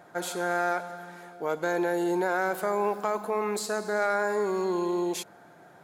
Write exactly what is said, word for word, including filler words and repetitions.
شاء وبنينا فوقكم سبعا